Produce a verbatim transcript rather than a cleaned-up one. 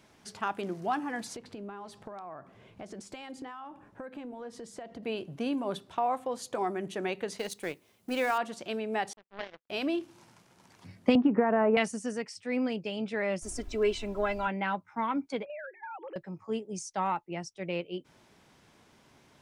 topping one hundred sixty miles per hour. As it stands now, Hurricane Melissa is set to be the most powerful storm in Jamaica's history. Meteorologist Amy Metz. Amy? Thank you, Greta. Yes, this is extremely dangerous. The situation going on now prompted air to completely stop yesterday at eight.